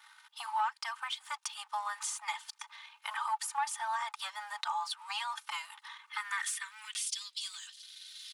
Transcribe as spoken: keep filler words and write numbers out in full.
He walked over to the table and sniffed, in hopes Marcella had given the dolls real food and that some would still be left.